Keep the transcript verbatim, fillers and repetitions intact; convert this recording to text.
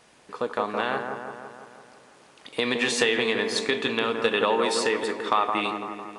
Click on that. Image is saving, and it's good to note that it always saves a copy